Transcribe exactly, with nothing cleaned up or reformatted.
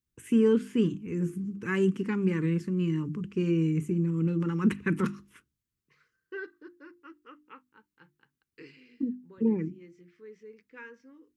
Sí o sí, es, hay que cambiarle el sonido porque si no nos van a matar a todos. Bueno, Bueno, si ese fuese el caso,